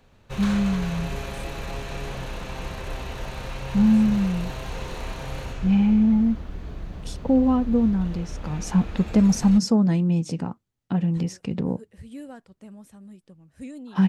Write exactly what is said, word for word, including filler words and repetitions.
うん。うん。ねえ。気候はどうなんですか？さ、とっても寒そうなイメージがあるんですけど。ふ、冬はとても寒いと思う。冬に